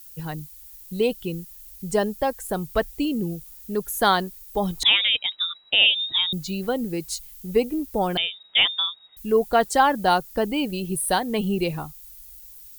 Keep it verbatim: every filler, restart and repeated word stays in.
ਹਨ, ਲੇਕਿਨ ਜਨਤਕ ਸੰਪਤੀ ਨੂੰ ਨੁਕਸਾਨ ਪਹੁੰਚਾਉਣਾ ਜੀਵਨ ਵਿੱਚ ਵਿਘਨ ਪਾਉਣਾ ਲੋਕਾਚਾਰ ਦਾ ਕਦੇ ਵੀ ਹਿੱਸਾ ਨਹੀਂ ਰਿਹਾ।